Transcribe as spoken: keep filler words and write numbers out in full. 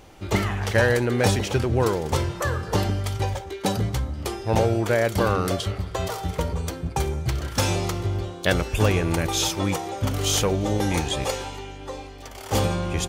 carrying the message to the world from old Dad Burns, and playing that sweet soul music. Just